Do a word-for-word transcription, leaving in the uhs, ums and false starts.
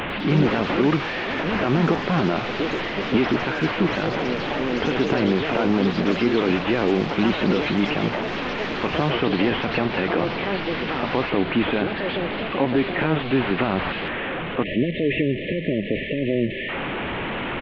Imię Azur samego Pana, Jezusa Chrystusa. Przeczytajmy fragment z drugiego rozdziału listu do Filipian, począwszy od wiersza piątego. Apostoł pisze: oby każdy z was odznaczał się taką postawą,